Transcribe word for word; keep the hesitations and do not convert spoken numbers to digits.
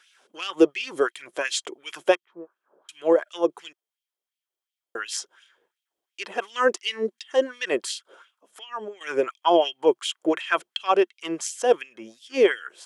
while the beaver confessed with affection to more eloquent words. It had learned in ten minutes far more than all books would have taught it in seventy years.